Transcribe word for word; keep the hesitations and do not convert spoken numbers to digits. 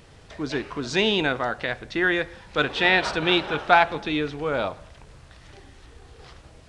exquisite cuisine of our cafeteria, but a chance to meet the faculty as well.